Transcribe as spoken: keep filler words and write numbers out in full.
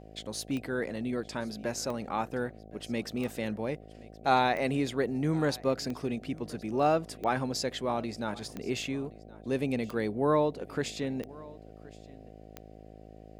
national speaker and a New York Times best-selling author, which makes me a fanboy. Uh, and he's written numerous books, including People to Be Loved, Why Homosexuality is Not Just an Issue, Living in a Gray World, A Christian